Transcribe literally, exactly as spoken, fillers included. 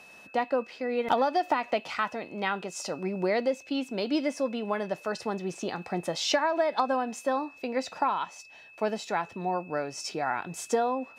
Deco period. I love the fact that Catherine now gets to rewear this piece. Maybe this will be one of the first ones we see on Princess Charlotte, although I'm still, fingers crossed, for the Strathmore Rose tiara. I'm still